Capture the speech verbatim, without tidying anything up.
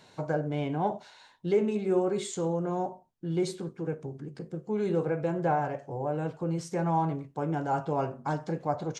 almeno, le migliori sono le strutture pubbliche, per cui lui dovrebbe andare o agli Alcolisti Anonimi, poi mi ha dato al- altri quattrocento